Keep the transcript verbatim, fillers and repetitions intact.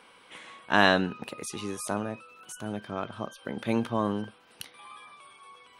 Um, okay, so she's a stamina, stamina card, Hot Spring Ping Pong.